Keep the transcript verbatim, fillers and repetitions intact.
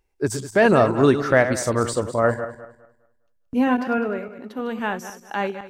It's been a really crappy summer so far. Yeah, totally. It totally has. I